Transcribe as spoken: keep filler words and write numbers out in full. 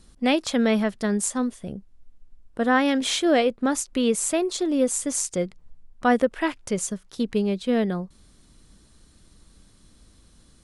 Nature may have done something, but I am sure it must be essentially assisted by the practice of keeping a journal.